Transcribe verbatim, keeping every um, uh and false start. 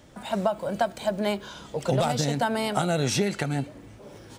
بحبك وانت بتحبني وكل شيء تمام. انا رجال كمان،